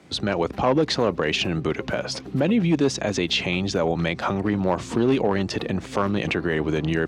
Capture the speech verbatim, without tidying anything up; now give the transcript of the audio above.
was met with public celebration in Budapest. Many view this as a change that will make Hungary more freely oriented and firmly integrated within European